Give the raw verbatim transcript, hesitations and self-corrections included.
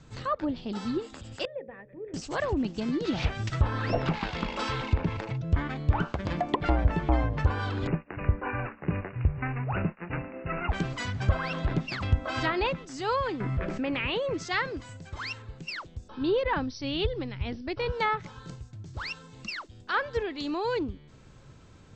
أصحابه الحلوين اللي بعتوله صورهم الجميلة. جانيت جون من عين شمس. ميرا مشيل من عزبة النخل. أندرو ريمون